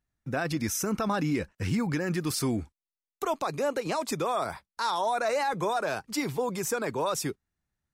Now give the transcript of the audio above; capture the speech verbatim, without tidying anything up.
Cidade de Santa Maria, Rio Grande do Sul. Propaganda em outdoor. A hora é agora. Divulgue seu negócio.